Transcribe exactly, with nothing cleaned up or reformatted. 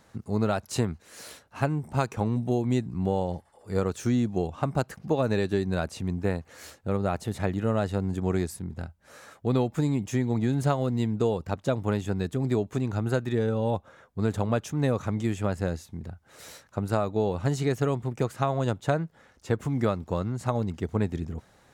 오늘 아침 한파 경보 및 뭐 여러 주의보, 한파 특보가 내려져 있는 아침인데 여러분들 아침에 잘 일어나셨는지 모르겠습니다. 오늘 오프닝 주인공 윤상호 님도 답장 보내주셨네요. 쫑디 오프닝 감사드려요. 오늘 정말 춥네요. 감기 조심하세요 하셨습니다. 감사하고 한식의 새로운 품격 상원 협찬 제품 교환권 상호님께 보내드리도록